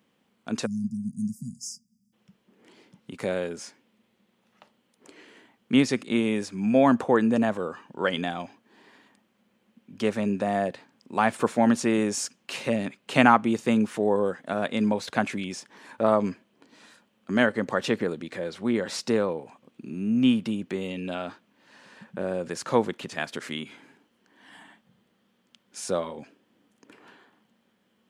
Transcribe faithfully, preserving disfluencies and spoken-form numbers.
until I'm in the face. Because music is more important than ever right now, given that live performances can cannot be a thing for uh, in most countries, um, America in particular, because we are still knee deep in uh, uh, this COVID catastrophe. So